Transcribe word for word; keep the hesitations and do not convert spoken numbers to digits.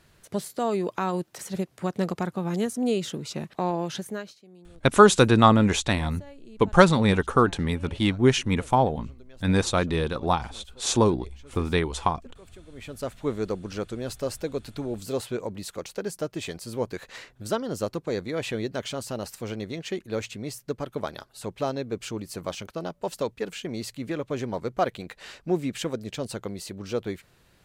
postoju aut w strefie płatnego parkowania zmniejszył się o szesnaście minut. At first I did not understand, but presently it occurred to me that he wished me to follow him, and this I did at last, slowly, for the day was hot. W ciągu miesiąca wpływy do budżetu miasta z tego tytułu wzrosły o blisko czterysta tysięcy złotych. W zamian za to pojawiła się jednak szansa na stworzenie większej ilości miejsc do parkowania. Są plany, by przy ulicy Waszyngtona powstał pierwszy miejski wielopoziomowy parking, mówi przewodnicząca Komisji Budżetu i